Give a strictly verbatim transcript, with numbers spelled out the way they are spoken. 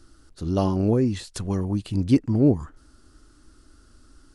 It's a long ways to where we can get more.